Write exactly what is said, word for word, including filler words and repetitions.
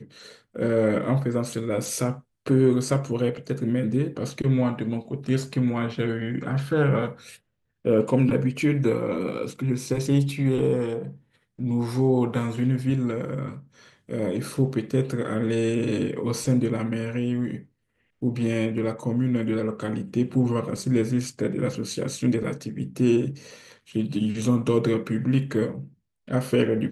euh, en présentiel-là, ça peut, ça pourrait peut-être m'aider parce que moi, de mon côté, ce que moi j'ai eu à faire, euh, euh, comme d'habitude, euh, ce que je sais, si tu es nouveau dans une ville, euh, euh, il faut peut-être aller au sein de la mairie ou ou bien de la commune, de la localité pour voir s'il existe de l'association des activités, je dis, disons, d'ordre public euh, à faire.